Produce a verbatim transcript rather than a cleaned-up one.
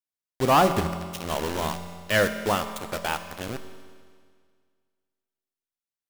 What I've been watching all along. Eric Blount took up after him.